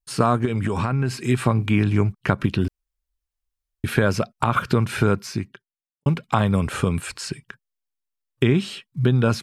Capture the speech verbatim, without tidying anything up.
sage im Johannesevangelium Kapitel die Verse achtundvierzig und einundfünfzig. Ich bin das